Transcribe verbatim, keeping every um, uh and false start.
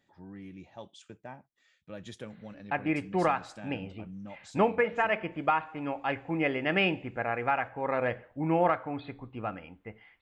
really helps with that, but I just don't want anybody addirittura to mesi. Non pensare che ti bastino alcuni allenamenti per arrivare a correre un'ora consecutivamente.